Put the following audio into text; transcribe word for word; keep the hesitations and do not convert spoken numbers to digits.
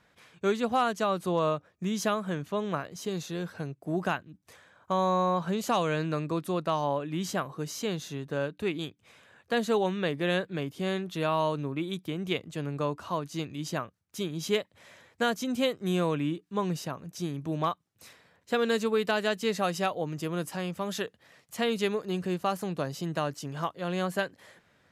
有一句话叫做理想很丰满，现实很骨感。嗯、呃，很少人能够做到理想和现实的对应，但是我们每个人每天只要努力一点点，就能够靠近理想近一些。那今天你有离梦想近一步吗？下面呢就为大家介绍一下我们节目的参与方式。参与节目您可以发送短信到井号一零一三，